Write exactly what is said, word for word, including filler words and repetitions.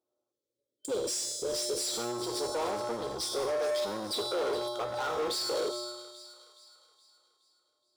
This is the strangest of all things that ever came to earth from outer space.